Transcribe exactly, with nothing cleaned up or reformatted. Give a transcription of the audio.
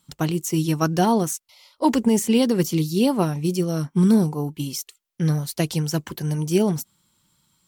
В полиции Ева Даллас, опытный следователь Ева, видела много убийств, но с таким запутанным делом